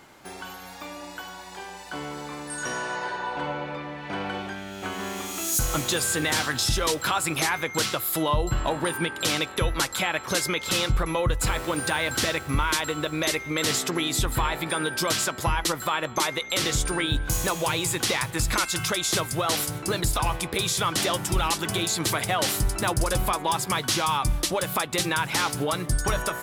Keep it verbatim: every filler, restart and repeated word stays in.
I'm just an average Joe, causing havoc with the flow. A rhythmic anecdote, my cataclysmic hand. Promote a type one diabetic mind in the medic ministry. Surviving on the drug supply provided by the industry. Now why is it that this concentration of wealth limits the occupation I'm dealt to an obligation for health? Now what if I lost my job? What if I did not have one? What if the